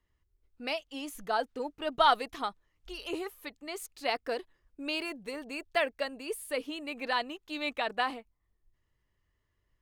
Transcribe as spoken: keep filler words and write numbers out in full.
ਮੈਂ ਇਸ ਗੱਲ ਤੋਂ ਪ੍ਰਭਾਵਿਤ ਹਾਂ ਕੀ ਇਹ ਫਿਟਨੈਸ ਟਰੈਕਰ ਮੇਰੇ ਦਿਲ ਦੀ ਧੜਕਣ ਦੀ ਸਹੀ ਨਿਗਰਾਨੀ ਕਿਵੇਂ ਕਰਦਾ ਹੈ।